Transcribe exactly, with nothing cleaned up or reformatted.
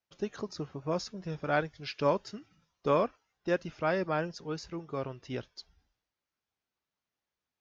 Artikel zur Verfassung der Vereinigten Staaten dar, der die freie Meinungsäußerung garantiert.